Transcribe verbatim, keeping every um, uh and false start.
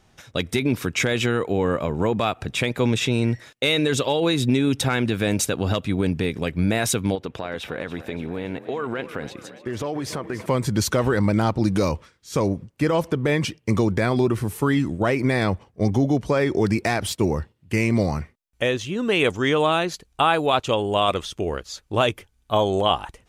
like digging for treasure or a robot Pachinko machine. And there's always new timed events that will help you win big, like massive multipliers for everything you win, or rent frenzies. There's always something fun to discover in Monopoly Go. So get off the bench and go download it for free right now on Google Play or the App Store. Game on. As you may have realized, I watch a lot of sports, like a lot.